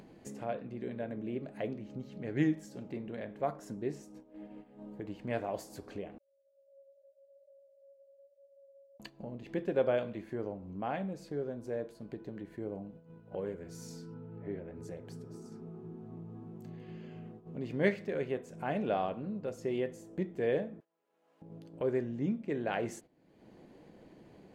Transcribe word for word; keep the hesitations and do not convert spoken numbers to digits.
halten, die du in deinem Leben eigentlich nicht mehr willst und denen du entwachsen bist, für dich mehr rauszuklären. Und ich bitte dabei um die Führung meines höheren Selbst und bitte um die Führung eures höheren Selbstes. Und ich möchte euch jetzt einladen, dass ihr jetzt bitte eure linke Leiste